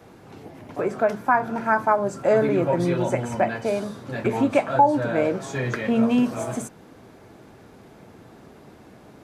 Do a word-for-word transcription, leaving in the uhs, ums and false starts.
But he's going five and a half hours earlier than he was expecting. If you get hold of him, he needs to